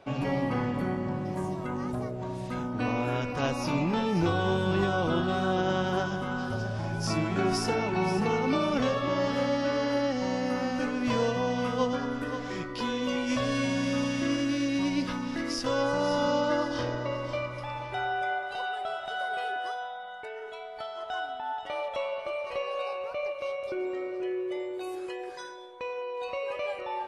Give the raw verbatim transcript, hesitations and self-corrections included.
私のような強さを守れるよきっと